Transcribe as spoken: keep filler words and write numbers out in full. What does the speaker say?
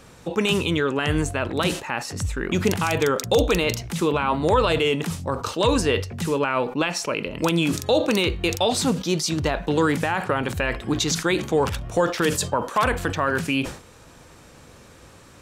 opening in your lens that light passes through. You can either open it to allow more light in or close it to allow less light in. When you open it, it also gives you that blurry background effect, which is great for portraits or product photography.